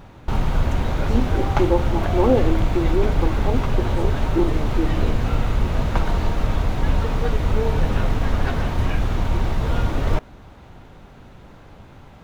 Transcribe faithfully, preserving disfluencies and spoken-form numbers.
Dies ist jedoch nach neueren Studien von fünf Prozent unerheblich.